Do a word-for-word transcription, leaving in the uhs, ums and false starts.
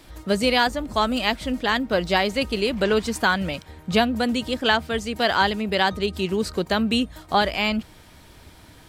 वज़ीर-ए-आज़म कौमी action plan पर जायजे के लिए बलोचिस्तान में, जंग बंदी की खिलाफ वर्जी पर आलमी बिरादरी की रूस को तंबी और एन